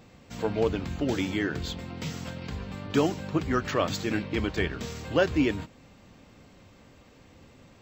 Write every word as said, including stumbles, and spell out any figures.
for more than forty years. Don't put your trust in an imitator. Let the